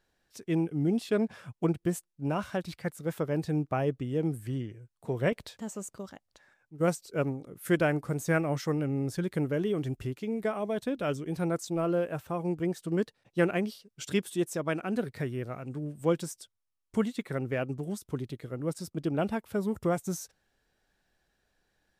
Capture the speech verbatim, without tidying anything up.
in München und bist Nachhaltigkeitsreferentin bei B M W, korrekt? Das ist korrekt. Du hast ähm, für deinen Konzern auch schon im Silicon Valley und in Peking gearbeitet, also internationale Erfahrung bringst du mit. Ja, und eigentlich strebst du jetzt ja aber eine andere Karriere an. Du wolltest Politikerin werden, Berufspolitikerin. Du hast es mit dem Landtag versucht, du hast es